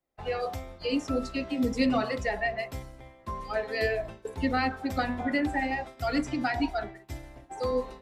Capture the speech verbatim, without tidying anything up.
यही सोच के कि मुझे नॉलेज ज़्यादा है और उसके बाद फिर कॉन्फिडेंस आया, नॉलेज के बाद ही कॉन्फिडेंस। तो